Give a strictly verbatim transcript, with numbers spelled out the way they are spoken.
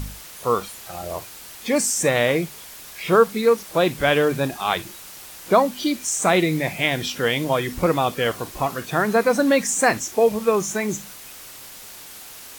First, Kyle, just say, Sherfield's played better than Aiyuk. Don't keep citing the hamstring while you put him out there for punt returns. That doesn't make sense. Both of those things